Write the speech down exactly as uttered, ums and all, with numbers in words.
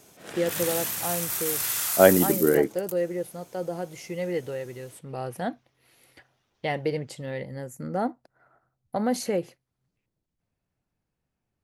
fiyat olarak aynı şey. I need a Aynı break. fiyatlara doyabiliyorsun. Hatta daha düşüğüne bile doyabiliyorsun bazen. Yani benim için öyle en azından. Ama şey